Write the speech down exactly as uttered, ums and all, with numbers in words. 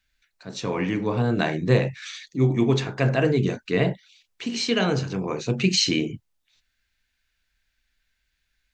같이 어울리고 하는 나이인데, 요, 요거 잠깐 다른 얘기 할게. 픽시라는 자전거가 있어, 픽시.